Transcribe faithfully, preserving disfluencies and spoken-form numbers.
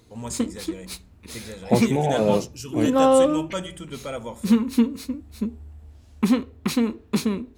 Pour moi, c'est exagéré. C'est exagéré. Franchement, et finalement, euh, je, je regrette non. absolument pas du tout de ne pas l'avoir fait.